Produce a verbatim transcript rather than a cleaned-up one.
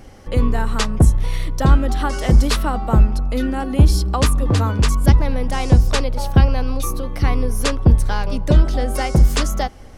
in der Hand. Damit hat er dich verbannt, innerlich ausgebrannt. Sag nein, wenn deine Freunde dich fragen, dann musst du keine Sünden tragen. Die dunkle Seite flüstert,